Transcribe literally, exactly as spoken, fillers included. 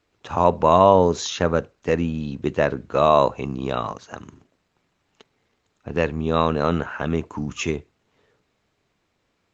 تا باز شود دری به درگاه نیازم. و در میان آن همه کوچه